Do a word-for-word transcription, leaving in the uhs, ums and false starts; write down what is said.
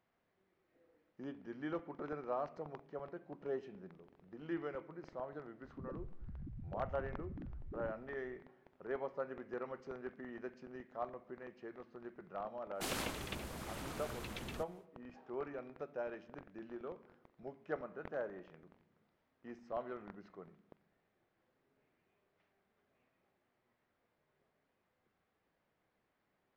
ఇది ఢిల్లీలో కుట్ర జరిగిన రాష్ట్ర ముఖ్యమంత్రి కుట్ర వేసింది. దీనిలో ఢిల్లీ పోయినప్పుడు స్వామిజీ విప్పించుకున్నాడు, మాట్లాడిండు. అన్ని రేపు వస్తా అని చెప్పి, జ్వరం వచ్చిందని చెప్పి, ఇది వచ్చింది, కాళ్ళు నొప్పినాయి, చేతి వస్తుందని చెప్పి డ్రామాలు ఆడి అంతా మొత్తం ఈ స్టోరీ అంతా తయారు చేసింది ఢిల్లీలో ముఖ్యమంత్రి తయారు చేసిండు ఈ స్వామిజీని విప్పించుకొని.